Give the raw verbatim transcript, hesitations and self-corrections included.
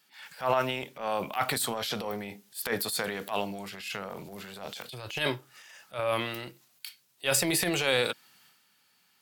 Chalani, uh, aké sú vaše dojmy z tejto série? Palo, môžeš, uh, môžeš začať. Začnem. Um, ja si myslím, že